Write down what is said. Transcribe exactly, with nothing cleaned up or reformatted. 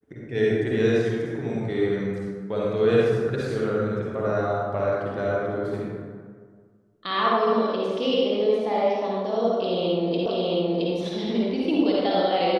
Que quería decirte como que mm, cuánto es el precio realmente para, para alquilar tu vecino. Ah, bueno, es que debe estar estando en, en, en solamente cincuenta dólares.